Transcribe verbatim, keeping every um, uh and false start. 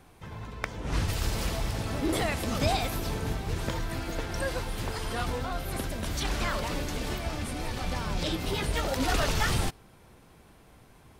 Nerf this! All systems checked out! A P M will never stop!